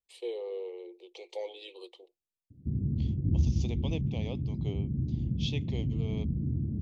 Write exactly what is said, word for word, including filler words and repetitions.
fais euh, de ton temps libre et tout? Alors, ça, ça dépend des périodes. Donc, euh, je sais que euh,